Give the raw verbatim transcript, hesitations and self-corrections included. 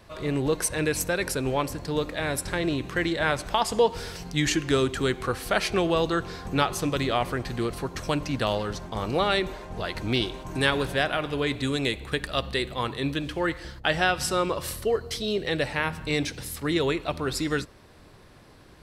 in looks and aesthetics and wants it to look as tiny, pretty as possible, you should go to a professional welder, not somebody offering to do it for twenty dollars online like me. Now with that out of the way, doing a quick update on inventory, I have some fourteen and a half inch three oh eight upper receivers.